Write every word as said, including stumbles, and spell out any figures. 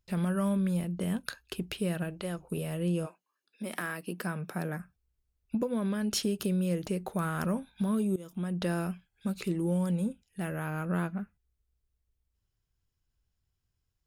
Tamaron mia dek ki piera dek wi ariyo me a ki Kampala. Boma man tye ki myel te kwaro ma oywek mada ma kilwongo ni Laraka Raka.